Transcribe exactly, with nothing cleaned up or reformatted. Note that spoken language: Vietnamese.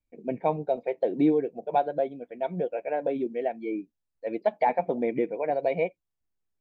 Mình không cần phải tự build được một cái database, nhưng mình phải nắm được là cái database dùng để làm gì. Tại vì tất cả các phần mềm đều phải có database hết.